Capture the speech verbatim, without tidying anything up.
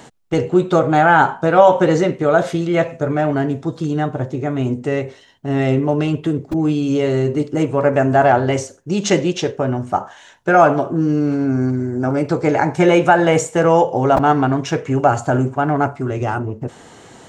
per cui tornerà. Però, per esempio, la figlia, che per me è una nipotina praticamente, eh, il momento in cui eh, de- lei vorrebbe andare all'estero, dice, dice e poi non fa. Però il, mo- mm, il momento che anche lei va all'estero o la mamma non c'è più, basta, lui qua non ha più legami.